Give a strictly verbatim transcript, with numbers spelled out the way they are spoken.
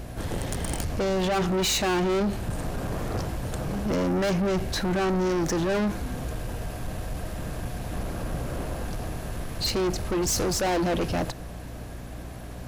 e, Rahmi Şahin, e, Mehmet Turan Yıldırım, Şehit Polis Özel Harekat